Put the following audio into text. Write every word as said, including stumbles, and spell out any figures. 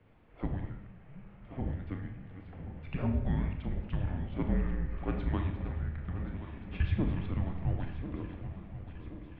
하고 있는 하고 있는 점이 특히 한국은 전국적으로 자동 관측망이 있다고 했기 때문에 실시간 수사료가 들어오고 있습니다.